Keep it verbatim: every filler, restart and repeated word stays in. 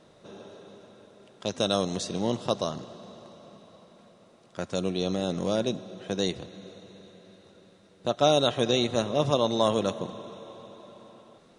قتله المسلمون خطأ، قتلوا اليمان والد حذيفة، فقال حذيفة: غفر الله لكم.